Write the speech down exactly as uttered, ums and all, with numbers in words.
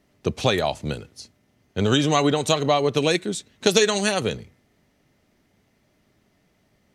the playoff minutes. And the reason why we don't talk about it with the Lakers, because they don't have any.